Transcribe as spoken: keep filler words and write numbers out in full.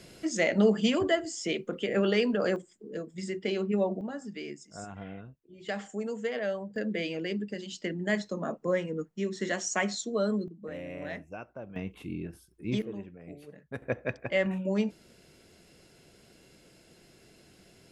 Pois é, no Rio deve ser, porque eu lembro, eu, eu visitei o Rio algumas vezes Aham. e já fui no verão também. Eu lembro que a gente terminar de tomar banho no Rio, você já sai suando do banho, não É é? exatamente isso, Que infelizmente. loucura. É muito